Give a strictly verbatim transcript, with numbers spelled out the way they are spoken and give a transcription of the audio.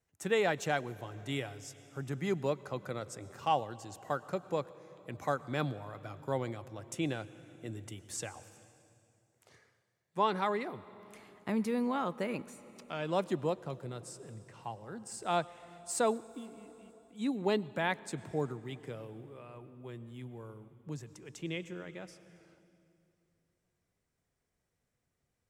Today I chat with Von Diaz. Her debut book, Coconuts and Collards, is part cookbook and part memoir about growing up Latina in the Deep South. Von, how are you? I'm doing well, thanks. I loved your book, Coconuts and Collards. Uh, so y- you went back to Puerto Rico uh, when you were, was it a teenager, I guess?